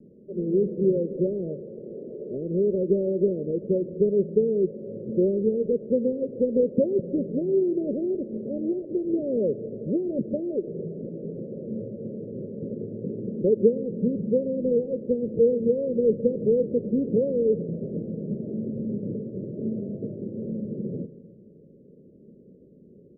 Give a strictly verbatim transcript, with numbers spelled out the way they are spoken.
Riccio Jack. And here they go again. They take center stage. Fournier gets the right from the first to throw in the head and let them go. What a fight. The Jack keeps it on the right side. Fournier and they separate the two players.